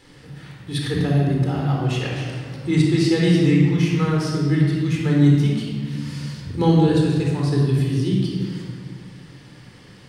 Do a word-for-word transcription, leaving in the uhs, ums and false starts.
du secrétariat d'État à la recherche. Il est spécialiste des couches minces et multicouches magnétiques, membre de la Société française de physique.